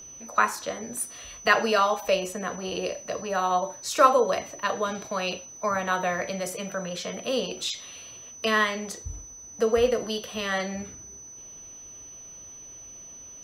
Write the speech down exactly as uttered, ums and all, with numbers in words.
questions that we all face and that we that we all struggle with at one point or another in this information age. And the way that we can